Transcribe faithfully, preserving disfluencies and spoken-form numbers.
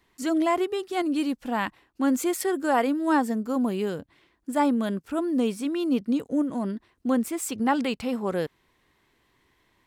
जोंलारि बिगियानगिरिफ्रा मोनसे सोरगोआरि मुवाजों गोमोयो, जाय मोनफ्रोम नैजि मिनिटनि उन उन मोनसे सिगनेल दैथायहरो।